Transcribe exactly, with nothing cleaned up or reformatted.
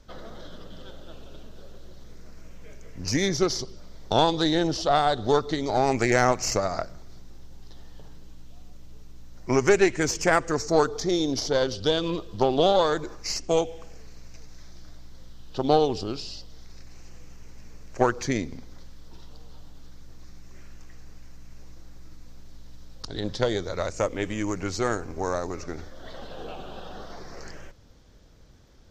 Jesus on the inside, working on the outside. Leviticus chapter fourteen says, "Then the Lord spoke to Moses," fourteen. I didn't tell you that. I thought maybe you would discern where I was going to.